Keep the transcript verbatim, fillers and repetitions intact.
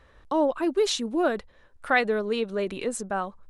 "Oh, I wish you would," cried the relieved Lady Isabel.